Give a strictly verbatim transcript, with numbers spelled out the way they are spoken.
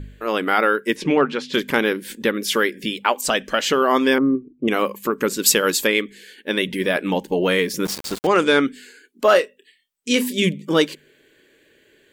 really matter. It's more just to kind of demonstrate the outside pressure on them, you know, for because of Sarah's fame, and they do that in multiple ways, and this is one of them. But if you like,